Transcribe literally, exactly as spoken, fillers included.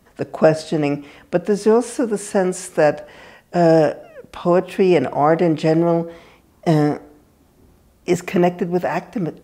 the questioning, but there's also the sense that uh, poetry and art in general uh, is connected with activism.